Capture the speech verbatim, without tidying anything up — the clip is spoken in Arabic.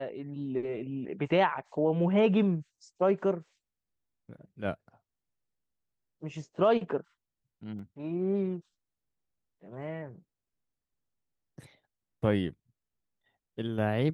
ال... ال... بتاعك هو مهاجم سترايكر؟ لا. مش سترايكر. مم. مم. تمام. طيب اللعيب